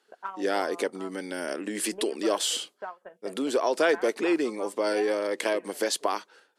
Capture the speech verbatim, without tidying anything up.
Ja, ik heb nu mijn uh, Louis Vuitton jas. Dat doen ze altijd bij kleding of bij uh, ik rij op mijn Vespa.